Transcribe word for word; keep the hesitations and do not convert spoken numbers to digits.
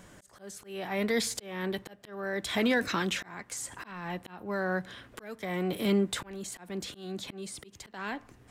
closely, I understand that there were ten-year contracts uh, that were broken in twenty seventeen. Can you speak to that?